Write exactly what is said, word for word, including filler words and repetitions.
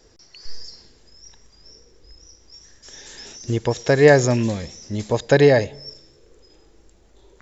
не повторяй за мной не повторяй